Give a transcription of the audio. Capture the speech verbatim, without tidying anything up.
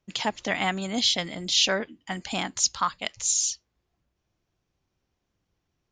kept their ammunition in shirt and pants pockets.